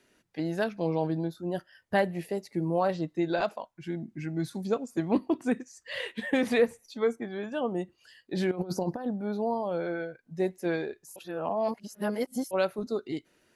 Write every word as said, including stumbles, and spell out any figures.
Paysage dont j'ai envie de me souvenir, pas du fait que moi j'étais là, enfin je je me souviens, c'est bon, tu sais, tu vois ce que je veux dire? Mais je ressens pas le besoin, heu, d'être, heu, sur la photo et